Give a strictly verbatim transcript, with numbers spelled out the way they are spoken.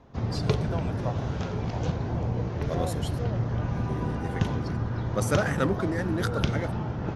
كده ونطلع كلنا. خلاص قشطة، دي فكرة. بس لا احنا ممكن يعني نخطف حاجة